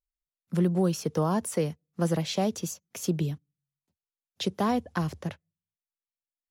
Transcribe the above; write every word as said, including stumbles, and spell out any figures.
В любой ситуации возвращайтесь к себе. Читает автор.